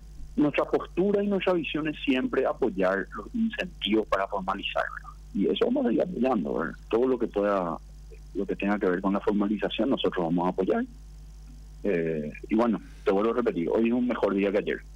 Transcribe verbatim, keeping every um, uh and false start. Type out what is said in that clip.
Nuestra postura y nuestra visión es siempre apoyar los incentivos para formalizarlo. Y eso vamos a ir apoyando, ¿verdad? Todo lo que pueda, lo que tenga que ver con la formalización, nosotros vamos a apoyar. Eh, y bueno, te vuelvo a repetir, hoy es un mejor día que ayer.